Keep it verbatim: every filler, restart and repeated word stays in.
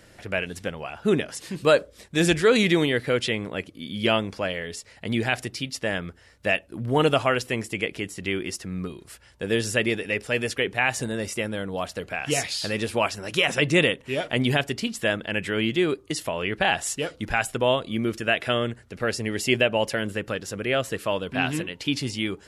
about it. It's been a while. Who knows? But there's a drill you do when you're coaching like young players, and you have to teach them that one of the hardest things to get kids to do is to move. That there's this idea that they play this great pass and then they stand there and watch their pass. Yes. And they just watch and they're like, yes, I did it. Yep. And you have to teach them, and a drill you do is follow your pass. Yep. You pass the ball, you move to that cone, the person who received that ball turns, they play it to somebody else, they follow their pass. Mm-hmm. And it teaches you